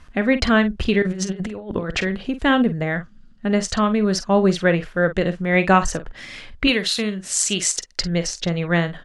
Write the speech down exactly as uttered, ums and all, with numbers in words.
Every time Peter visited the old orchard, he found him there, and as Tommy was always ready for a bit of merry gossip, Peter soon ceased to miss Jenny Wren.